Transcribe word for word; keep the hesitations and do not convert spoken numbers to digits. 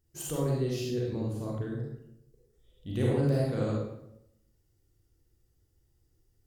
Started this shit, motherfucker. You didn't want to back up.